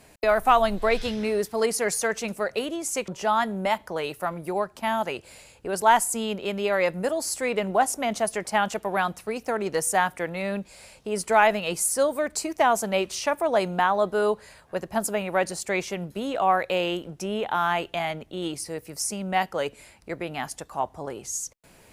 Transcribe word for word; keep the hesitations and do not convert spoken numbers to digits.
We are following breaking news. Police are searching for eighty-six John Meckley from York County. He was last seen in the area of Middle Street in West Manchester Township around three thirty this afternoon. He's driving a silver two thousand eight Chevrolet Malibu with a Pennsylvania registration B R A D I N E. So if you've seen Meckley, you're being asked to call police.